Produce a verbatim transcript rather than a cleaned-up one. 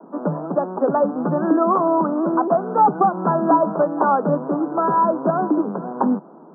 Sexy ladies in Louis. I bend up on my life and all the things my eyes don't see.